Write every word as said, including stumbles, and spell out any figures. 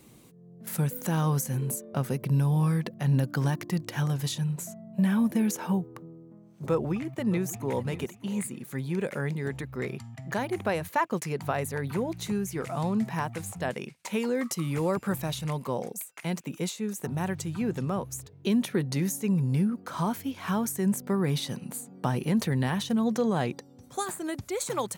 For thousands of ignored and neglected televisions, now there's hope. But we at the New School make it easy for you to earn your degree. Guided by a faculty advisor, you'll choose your own path of study, tailored to your professional goals and the issues that matter to you the most. Introducing new Coffee House Inspirations by International Delight. Plus an additional